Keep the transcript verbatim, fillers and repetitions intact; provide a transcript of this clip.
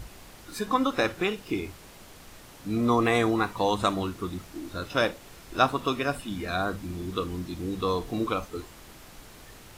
Secondo te perché non è una cosa molto diffusa? Cioè, la fotografia di nudo, non di nudo, comunque la fotografia